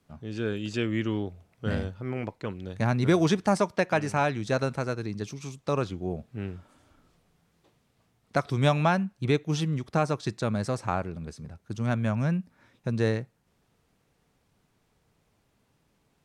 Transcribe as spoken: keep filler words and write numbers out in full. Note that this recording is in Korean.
이제 이제 위로 네, 네. 한 명밖에 없네. 한 이백오십 타석대까지 음. 살 유지하던 타자들이 이제 쭉쭉 떨어지고 음. 딱 두 명만 이백구십육 타석 시점에서 사할을 넘겼습니다. 그 중에 한 명은 현재